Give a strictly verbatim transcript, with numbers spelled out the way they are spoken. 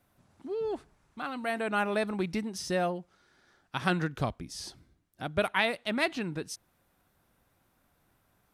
Woo, Marlon Brando nine eleven, we didn't sell one hundred copies. Uh, but I imagine that